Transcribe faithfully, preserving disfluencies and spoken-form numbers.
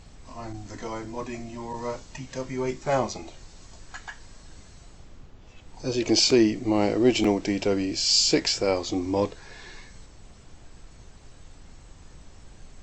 I'm the guy modding your uh, D W eight thousand. As you can see, my original D W six thousand mod